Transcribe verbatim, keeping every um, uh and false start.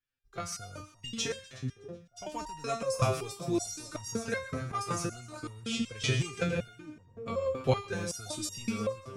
ca să pice, sau poate de data asta a fost pus ca să treacă, asta însemnând că și președintele uh, poate să susțină